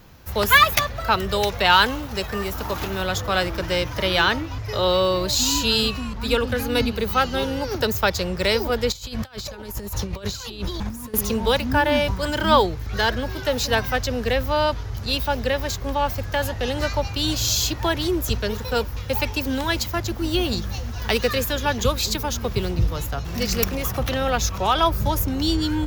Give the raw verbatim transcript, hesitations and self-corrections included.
fost cam două pe an, de când este copilul meu la școală, adică de trei ani. Uh, și eu lucrez în mediul privat, noi nu putem să facem grevă, deși da, și la noi sunt schimbări și sunt schimbări care în rău, dar nu putem și dacă facem grevă, ei fac grevă și cumva afectează pe lângă copii și părinții, pentru că efectiv nu ai ce face cu ei. Adică trebuie să te duci la job și ce faci copilul în timpul ăsta. Deci de când este copilul meu la școală au fost minim